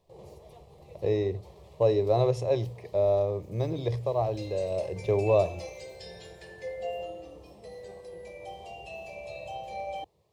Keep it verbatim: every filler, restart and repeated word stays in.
ايه. طيب انا بسألك، آه من اللي اخترع ال- الجوال؟